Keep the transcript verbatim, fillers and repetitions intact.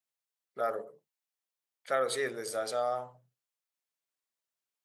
Claro, claro, sí, les da esa,